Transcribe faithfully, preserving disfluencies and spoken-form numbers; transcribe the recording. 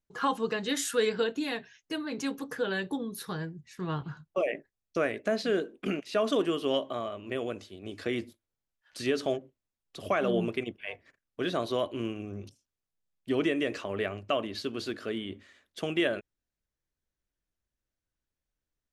靠谱，感觉水和电根本就不可能共存，是吗？对对，但是销售就是说，呃，没有问题，你可以直接充，坏了我们嗯给你赔。我就想说，嗯，有点点考量，到底是不是可以充电